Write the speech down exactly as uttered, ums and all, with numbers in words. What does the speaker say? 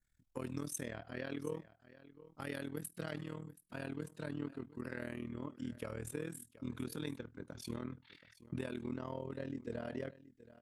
Hoy no sé, hay algo, hay algo extraño, hay algo extraño que ocurre ahí, ¿no? Y que a veces incluso la interpretación de alguna obra literaria